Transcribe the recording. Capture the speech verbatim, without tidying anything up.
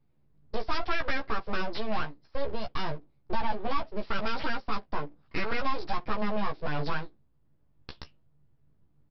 The Central Bank of Nigeria, C B N, that regulates the financial sector and manage the economy of Nigeria.